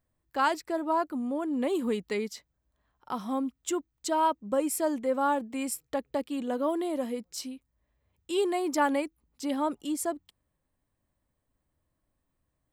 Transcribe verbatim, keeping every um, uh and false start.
काज करबाक मोन नहि होइत अछि आ हम चुपचाप बैसल देवार दिस टकटकी लगौने रहैत छी, ई नहि जानैत जे हम ई सब।